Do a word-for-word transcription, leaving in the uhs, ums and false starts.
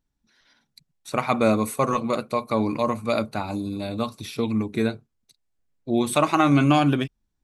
بصراحة ب- بفرغ بقى الطاقة والقرف بقى بتاع ال- ضغط الشغل وكده. وصراحة أنا من النوع اللي